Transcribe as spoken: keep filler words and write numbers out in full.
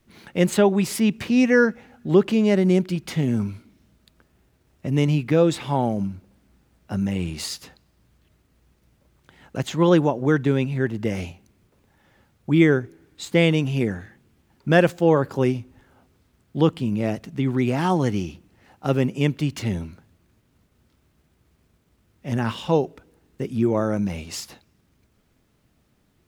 And so we see Peter looking at an empty tomb, and then he goes home amazed. That's really what we're doing here today. We are standing here, metaphorically, looking at the reality of an empty tomb. And I hope that you are amazed.